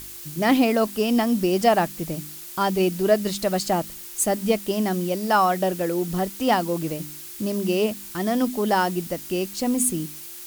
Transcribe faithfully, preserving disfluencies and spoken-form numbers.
ಇದ್ನ ಹೇಳೋಕೆ ನಂಗ್ ಬೇಜಾರಾಗ್ತಿದೆ, ಆದ್ರೆ ದುರದೃಷ್ಟವಶಾತ್ ಸದ್ಯಕ್ಕೆ ನಮ್ ಎಲ್ಲ ಆರ್ಡರ್‌ಗಳು ಭರ್ತಿ ಆಗೋಗಿವೆ. ನಿಮ್ಗೆ ಅನನುಕೂಲ ಆಗಿದ್ದಕ್ಕೆ ಕ್ಷಮಿಸಿ.